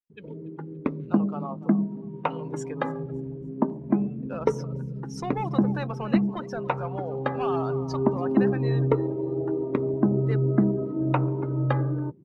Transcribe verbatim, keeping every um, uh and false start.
なのかなと思うんですけど。だからそそう思うと、例えばその猫ちゃんとかも、まあ、ちょっと明らかに